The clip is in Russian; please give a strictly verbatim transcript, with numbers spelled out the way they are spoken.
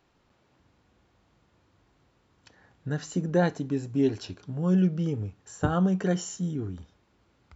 навсегда тебе сберчик мой любимый самый красивый